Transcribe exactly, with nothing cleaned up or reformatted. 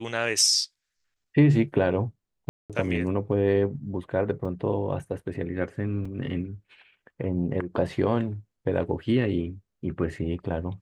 una vez Sí, sí, claro. También también. uno puede buscar de pronto hasta especializarse en, en, en educación, pedagogía y, y pues sí, claro.